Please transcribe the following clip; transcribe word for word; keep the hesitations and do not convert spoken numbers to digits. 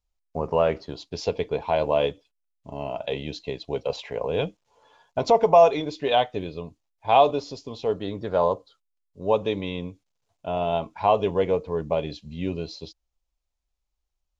would like to specifically highlight uh, a use case with Australia and talk about industry activism, how the systems are being developed, what they mean, um, how the regulatory bodies view the system.